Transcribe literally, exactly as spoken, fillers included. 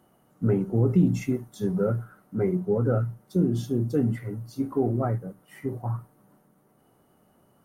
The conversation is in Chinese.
美国地区指的美国的正式政权机构外的区划。